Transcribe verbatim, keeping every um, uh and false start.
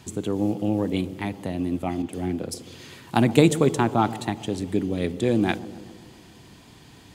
that are already out there in the environment around us. And a gateway type architecture is a good way of doing that.